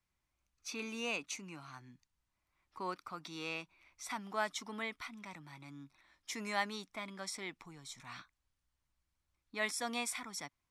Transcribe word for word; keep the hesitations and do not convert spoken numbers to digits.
진리의 중요함, 곧 거기에 삶과 죽음을 판가름하는 중요함이 있다는 것을 보여주라. 열성에 사로잡